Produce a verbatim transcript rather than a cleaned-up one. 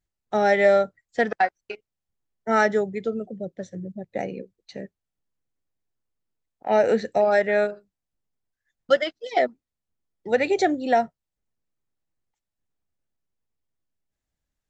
और अ, सरदार जी। हाँ, जोगी तो मेरे को बहुत पसंद है, बहुत प्यारी है वो पिक्चर। और उस और अ, वो देखी है, वो देखी चमकीला।